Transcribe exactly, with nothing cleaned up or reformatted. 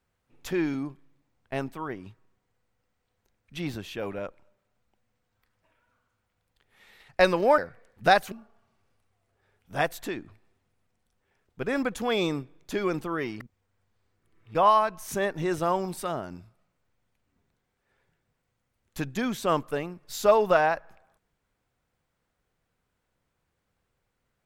two, and three, Jesus showed up. And the warrior, that's that's two. But in between two and three, God sent his own son to do something so that